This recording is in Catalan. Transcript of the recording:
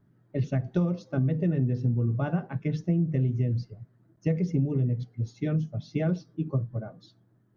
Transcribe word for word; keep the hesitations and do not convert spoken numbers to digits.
Els actors també tenen desenvolupada aquesta intel·ligència, ja que simulen expressions facials i corporals.